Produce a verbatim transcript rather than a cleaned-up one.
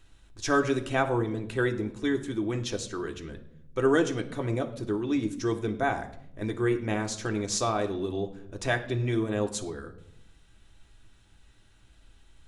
The charge of the cavalrymen carried them clear through the Winchester regiment, but a regiment coming up to the relief drove them back, and the great mass, turning aside a little, attacked anew and elsewhere.